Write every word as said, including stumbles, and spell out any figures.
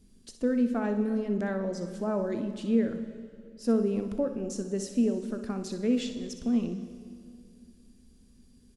thirty-five million barrels of flour each year, so the importance of this field for conservation is plain.